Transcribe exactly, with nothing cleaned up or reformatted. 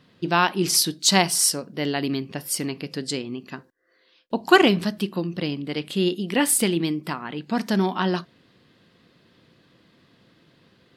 va il successo dell'alimentazione chetogenica. Occorre infatti comprendere che i grassi alimentari portano alla